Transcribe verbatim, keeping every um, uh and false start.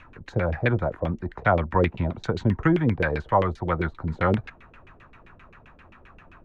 ahead of that front, the cloud breaking up. So it's an improving day as far as the weather is concerned.